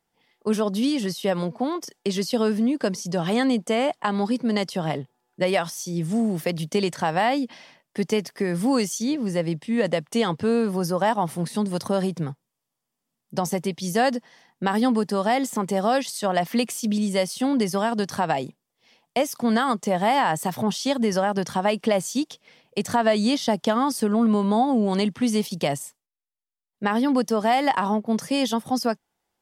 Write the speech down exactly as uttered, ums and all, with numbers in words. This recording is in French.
Aujourd'hui, je suis à mon compte et je suis revenue comme si de rien n'était à mon rythme naturel. D'ailleurs, si vous, vous faites du télétravail, peut-être que vous aussi, vous avez pu adapter un peu vos horaires en fonction de votre rythme. Dans cet épisode, Marion Botorel s'interroge sur la flexibilisation des horaires de travail. Est-ce qu'on a intérêt à s'affranchir des horaires de travail classiques et travailler chacun selon le moment où on est le plus efficace ? Marion Botorel a rencontré Jean-François